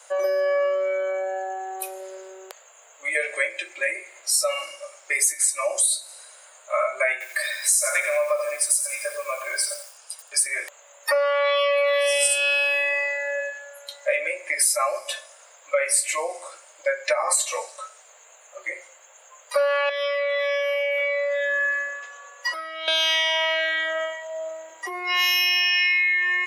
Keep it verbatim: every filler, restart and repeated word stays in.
We are going to play some basics notes uh, like sa re ga ma pa dha ni sa sa ni dha pa ma ga sa. I make this sound by stroke, the da stroke. Okay.